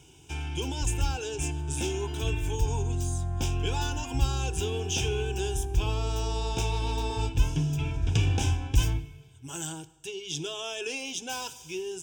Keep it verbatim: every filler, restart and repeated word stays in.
Du machst alles so konfus. Wir waren noch mal so ein schönes Paar. Man hat dich neulich Nacht gesehen.